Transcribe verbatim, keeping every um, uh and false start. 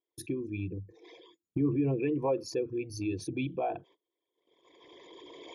que ouviram. E ouviram a grande voz do céu que lhe dizia: subi para